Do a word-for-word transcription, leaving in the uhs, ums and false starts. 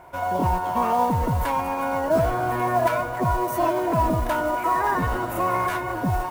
อยากให้